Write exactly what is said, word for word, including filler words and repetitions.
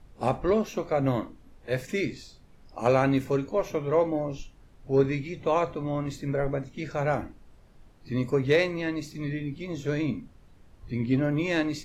Απλός ο κανόν, ευθύς, αλλά ανηφορικός ο δρόμος που οδηγεί το άτομο στην πραγματική χαρά, την οικογένεια στην ειρηνική ζωή, την κοινωνία